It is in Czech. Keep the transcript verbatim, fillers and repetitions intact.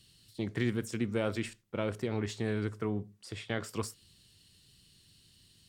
některé věci líp vyjádříš právě v té angličtině, ze kterou seš nějak strost.